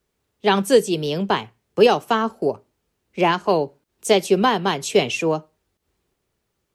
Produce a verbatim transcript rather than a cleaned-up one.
让自己明白，不要发火，然后再去慢慢劝说。